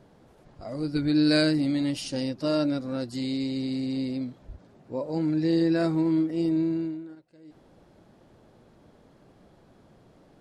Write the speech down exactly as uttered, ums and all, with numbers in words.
أعوذ بالله من الشيطان الرجيم وأملي لهم إن